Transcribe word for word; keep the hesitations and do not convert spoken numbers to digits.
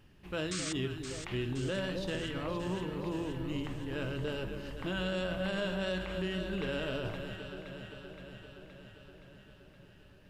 بلغ بالله شيعوني يا لهات بالله